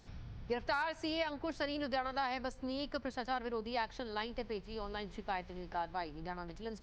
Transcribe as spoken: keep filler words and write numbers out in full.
गिरफ्तार सीए अंकुश सनी लुधियाना का है बसनीक भ्रष्टाचार विरोधी एक्शन लाइन से भेजी ऑनलाइन शिकायत की कार्रवाई। लुधियाना विजिलेंस